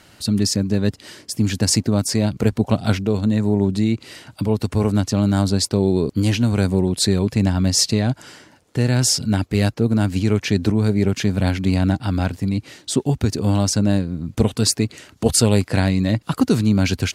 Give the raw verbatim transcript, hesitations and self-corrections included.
osemdesiatdeväť s tým, že tá situácia prepukla až do hnevu ľudí a bolo to porovnateľné naozaj s tou nežnou revolúciou, tie námestia. Teraz na piatok, na výročie, druhé výročie vraždy Jana a Martiny sú opäť ohlásené protesty po celej krajine. Ako to vníma, že to